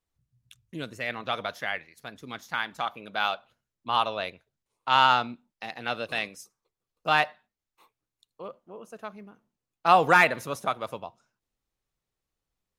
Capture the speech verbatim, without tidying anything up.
you know, they say I don't talk about strategy, spend too much time talking about modeling um, and, and other things. But what, what was I talking about? Oh, right. I'm supposed to talk about football.